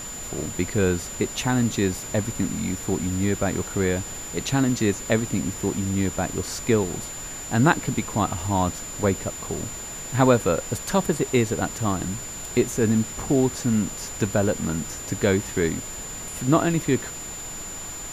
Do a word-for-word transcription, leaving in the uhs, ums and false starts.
because it challenges everything that you thought you knew about your career. It challenges everything you thought you knew about your skills, and that can be quite a hard wake-up call. However, as tough as it is at that time, it's an important development to go through, not only for your